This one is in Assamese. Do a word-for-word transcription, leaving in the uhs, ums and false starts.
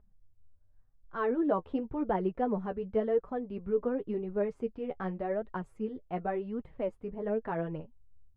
আৰু লখিমপুৰ বালিকা মহাবিদ্যালয়খন ডিব্ৰুগড় ইউনিভাৰ্চিটিৰ আণ্ডাৰত আছিল এবাৰ ইউথ ফেষ্টিভেলৰ কাৰণে।